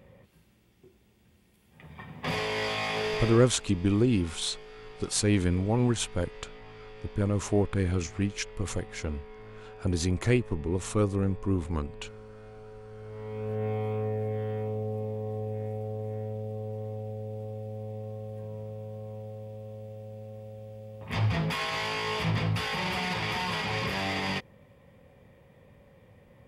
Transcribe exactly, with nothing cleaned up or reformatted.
Paderewski believes that save in one respect, the pianoforte has reached perfection and is incapable of further improvement.